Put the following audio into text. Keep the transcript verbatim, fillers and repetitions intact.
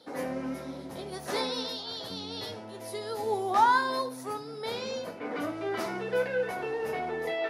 Anything too old for me.